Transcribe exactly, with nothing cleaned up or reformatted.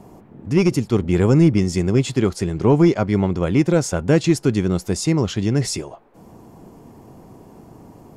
Двигатель турбированный, бензиновый, четырехцилиндровый, объемом два литра с отдачей сто девяносто семь лошадиных сил.